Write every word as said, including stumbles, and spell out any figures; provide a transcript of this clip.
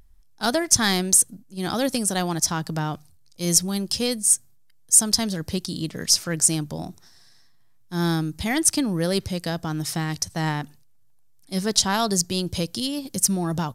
Other times, you know, other things that I want to talk about is when kids sometimes are picky eaters, for example. Um, parents can really pick up on the fact that if a child is being picky, it's more about